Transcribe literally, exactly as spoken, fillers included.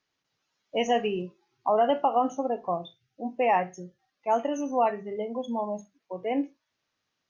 És a dir, haurà de pagar un sobrecost, un peatge, que altres usuaris de llengües molt més potents